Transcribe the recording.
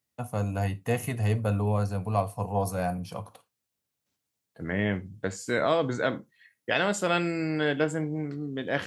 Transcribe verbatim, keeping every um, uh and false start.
فاللي هيتاخد هيبقى اللي هو زي ما بيقولوا على الفرازة يعني مش أكتر. تمام، بس آه بس يعني مثلًا لازم من الآخر